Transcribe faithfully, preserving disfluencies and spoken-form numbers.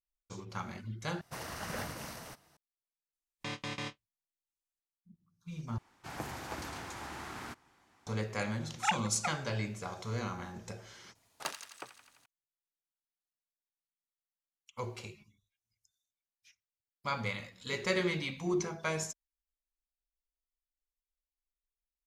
Assolutamente. Prima le termini, sono scandalizzato veramente. Ok, va bene. Le terme di Budapest